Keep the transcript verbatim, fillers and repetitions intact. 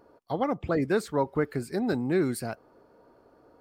I want to play this real quick because in the news at